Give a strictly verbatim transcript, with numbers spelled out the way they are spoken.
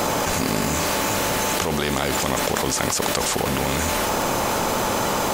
problémájuk van, akkor hozzánk szoktak fordulni.